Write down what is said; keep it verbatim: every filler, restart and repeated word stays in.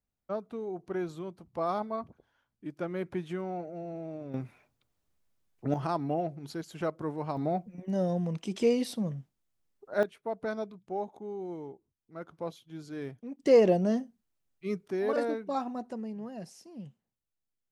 Tanto o presunto Parma e também pedi um, um, um Ramon. Não sei se tu já provou Ramon. Não, mano. Que que é isso, mano? É tipo a perna do porco, como é que eu posso dizer? Inteira, né? Mas no Inteira. Parma também não é assim?